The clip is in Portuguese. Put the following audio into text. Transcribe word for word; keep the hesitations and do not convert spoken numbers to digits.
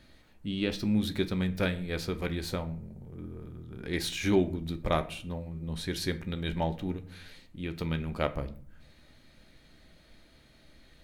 E esta música também tem essa variação, esse jogo de pratos, não, não ser sempre na mesma altura, e eu também nunca apanho.